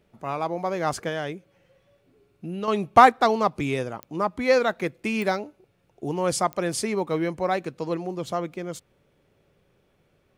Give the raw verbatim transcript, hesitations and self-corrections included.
para la bomba de gas que hay ahí, nos impactan una piedra, una piedra que tiran unos desaprensivos que viven por ahí, que todo el mundo sabe quiénes son.